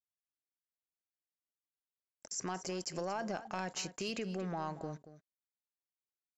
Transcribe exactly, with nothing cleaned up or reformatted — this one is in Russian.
смотреть влада а четыре бумагу